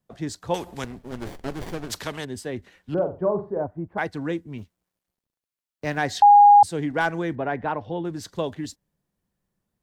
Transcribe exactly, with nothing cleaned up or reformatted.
his coat when, when the other brothers come in and say, look, Joseph, he tried to rape me. And I, so he ran away, but I got a hold of his cloak. Here's